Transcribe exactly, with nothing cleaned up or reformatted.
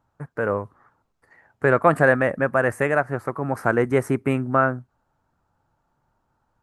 Pero, pero cónchale, me, me parece gracioso como sale Jesse Pinkman